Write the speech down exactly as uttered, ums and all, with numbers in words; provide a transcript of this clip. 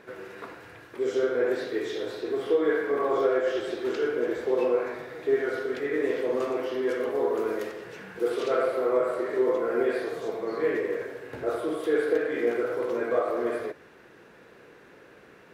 бюджетной обеспеченности. В условиях продолжающейся бюджетной реформы перераспределения полномочий между органами государственной власти и органами местного самоуправления, отсутствие стабильной доходной базы местных